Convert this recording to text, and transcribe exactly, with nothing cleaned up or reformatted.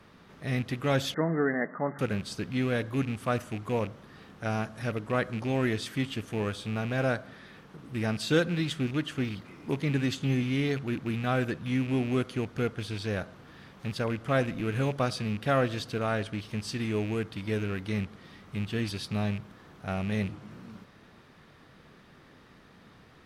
and to grow stronger in our confidence that you, our good and faithful God, uh, have a great and glorious future for us. And no matter the uncertainties with which we look into this new year, we, we know that you will work your purposes out. And so we pray that you would help us and encourage us today as we consider your word together again. In Jesus' name, amen.